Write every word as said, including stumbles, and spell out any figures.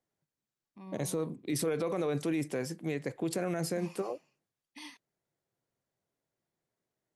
Mm, Eso, y sobre todo cuando ven turistas, es- mire, te escuchan un acento